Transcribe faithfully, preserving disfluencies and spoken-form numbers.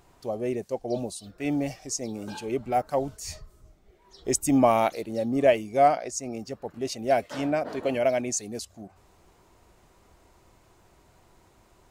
twabeire toko bomusumpime esengenjo ye blackout estima erinyamira iga esengenje population ya kina toikonyoranga ni ine school